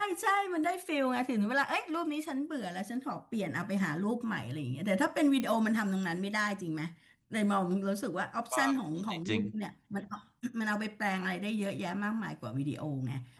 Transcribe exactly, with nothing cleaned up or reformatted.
ใช่มันได้ฟิลไงถึงเวลาเอ้ยรูปนี้ฉันเบื่อแล้วฉันขอเปลี่ยนเอาไปหารูปใหม่อะไรอย่างเงี้ยแต่ถ้าเป็นวิดีโอมันทำตรงนั้นไม่ได้จริงไหมเลยมองรู้สึกว่าออปชัว่านของของจริง รูปเนี่ยมันเอามันเอาไปแปลงอะไรได้เยอะแยะมากมายกว่าวิดีโอไง